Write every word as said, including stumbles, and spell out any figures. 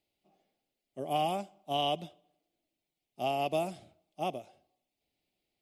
or ah, ab, abba, abba.